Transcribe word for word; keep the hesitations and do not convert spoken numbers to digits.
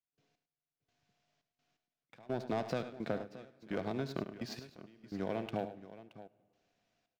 Kam aus Nazareth in Galiläa zu Johannes und ließ sich von ihm im Jordan taufen.